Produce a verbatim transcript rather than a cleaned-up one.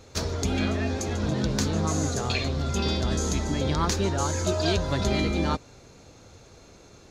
ये हम जा रहे हैं स्ट्रीट में, यहाँ के रात की एक बजे, लेकिन आप